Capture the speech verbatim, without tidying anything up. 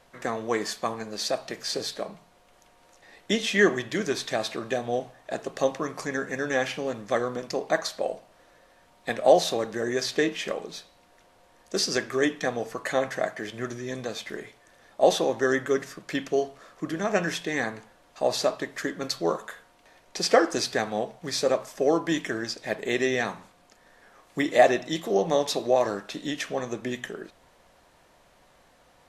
waste found in the septic system. Each year we do this test or demo at the Pumper and Cleaner International Environmental Expo and also at various state shows. This is a great demo for contractors new to the industry. Also very good for people who do not understand how septic treatments work. To start this demo, we set up four beakers at eight A M We added equal amounts of water to each one of the beakers.